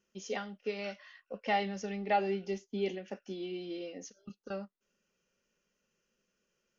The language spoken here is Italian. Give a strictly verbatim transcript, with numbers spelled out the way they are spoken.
dici anche, ok, non sono in grado di gestirlo, infatti sono molto...